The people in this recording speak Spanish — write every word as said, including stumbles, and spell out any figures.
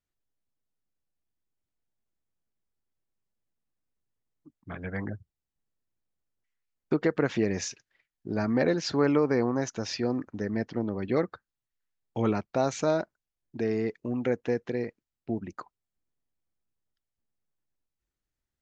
Vale, venga. ¿Tú qué prefieres? ¿Lamer el suelo de una estación de metro en Nueva York o la taza de un retrete público?